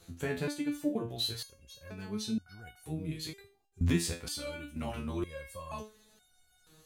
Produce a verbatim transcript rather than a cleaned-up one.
fantastic affordable systems, and there was some dreadful music. This episode of Not an Audiophile